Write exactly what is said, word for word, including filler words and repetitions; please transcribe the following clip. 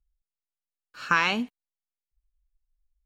还